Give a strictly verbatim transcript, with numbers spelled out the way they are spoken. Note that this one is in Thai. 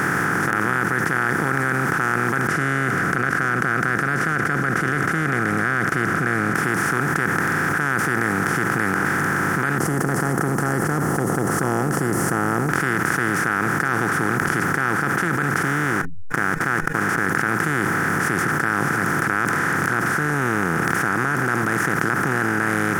สามารถบริจาคโอนเงินผ่านบัญชีธนาคารทหารไทยธนชาติครับบัญชีเลขที่ หนึ่ง หนึ่ง ห้า หนึ่ง ศูนย์ เจ็ด ห้า สี่ หนึ่ง หนึ่ง บัญชีธนาคารกรุงไทยครับ หก หก สอง สาม สี่ สาม เก้า หก ศูนย์ เก้า ครับชื่อบัญชีกาชาติคอนเสิร์ตครั้งที่สี่สิบเก้านะครับครับซึ่งสามารถนำใบเสร็จรับเงินใน